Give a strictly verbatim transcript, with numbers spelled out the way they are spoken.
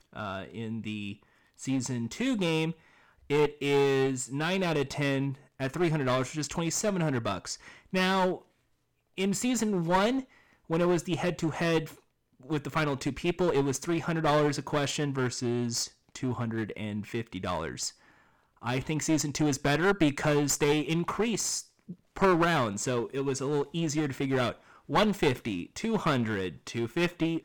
uh, in the Season two game, it is nine out of ten at three hundred dollars, which is twenty-seven hundred bucks. Now, in Season one, when it was the head-to-head with the final two people, it was three hundred dollars a question versus two hundred fifty dollars. I think Season two is better because they increase per round, so it was a little easier to figure out. one hundred fifty dollars, two hundred dollars, two hundred fifty dollars,